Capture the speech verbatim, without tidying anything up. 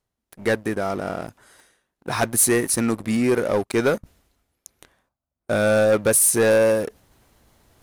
تجدد على لحد س- سنه كبير او كده. آه بس آه